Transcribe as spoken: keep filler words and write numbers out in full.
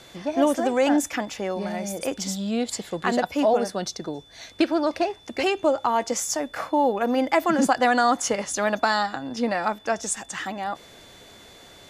Yes, Lord of the Rings that. country almost. Yeah, it's, it's just beautiful, beautiful. And the people, I've always wanted to go. People okay? The people are just so cool. I mean, everyone looks like they're an artist or in a band, you know. I've, I just had to hang out.